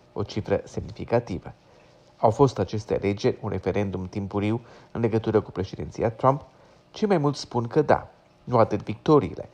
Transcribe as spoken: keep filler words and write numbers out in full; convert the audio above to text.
o cifră semnificativă. Au fost aceste alegeri un referendum timpuriu în legătură cu președinția Trump? Cei mai mulți spun că da, nu atât victoriile,